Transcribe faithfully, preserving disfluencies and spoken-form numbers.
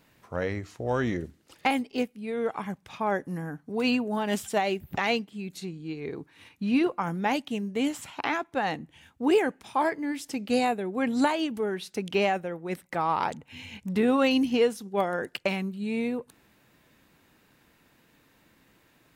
pray for you. And if you're our partner, we want to say thank you to you. You are making this happen. We are partners together. We're laborers together with God, doing His work, and you